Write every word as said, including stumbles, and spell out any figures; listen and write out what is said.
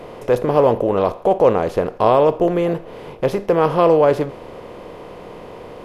Ja sitten mä haluan kuunnella kokonaisen albumin ja sitten mä haluaisin